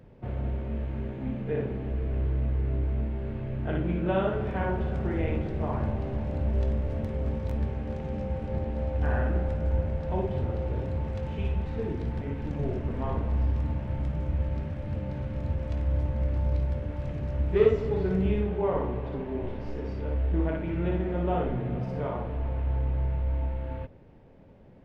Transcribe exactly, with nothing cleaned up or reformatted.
And we learned how to create fire. And, ultimately, she too came to walk among us. This was a new world to Water Sister, who had been living alone in the sky.